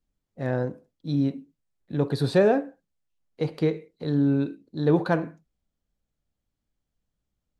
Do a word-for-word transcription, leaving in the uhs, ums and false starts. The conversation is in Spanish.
Eh, y lo que sucede es que el- le buscan